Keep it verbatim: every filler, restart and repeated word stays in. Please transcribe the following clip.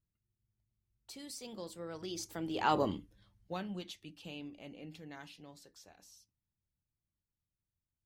Two singles were released from the album, one which became an international success.